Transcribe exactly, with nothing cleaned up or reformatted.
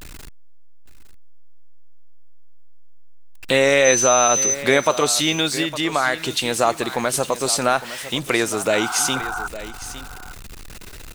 É, exato. Ganha patrocínios e de marketing, exato. Ele começa a patrocinar empresas, daí que sim.